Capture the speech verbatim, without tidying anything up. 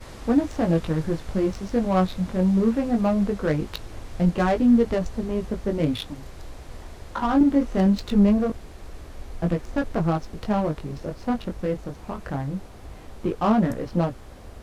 When a senator whose place is in Washington, moving among the great and guiding the destinies of the nation, condescends to mingle and accept the hospitalities of such a place as Hawkeye, the honor is not